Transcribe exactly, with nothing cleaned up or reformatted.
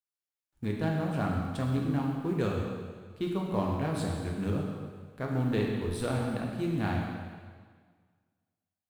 Người ta nói rằng trong những năm cuối đời, khi không còn rao giảng được nữa, các môn đệ của Gioan đã khuyên Ngài